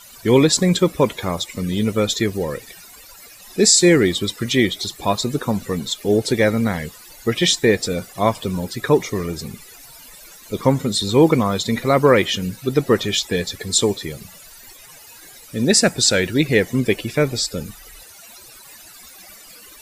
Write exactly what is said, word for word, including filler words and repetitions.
You're listening to a podcast from the University of Warwick. This series was produced as part of the conference All Together Now, British Theatre After Multiculturalism. The conference is organised in collaboration with the British Theatre Consortium. In this episode we hear from Vicky Featherstone.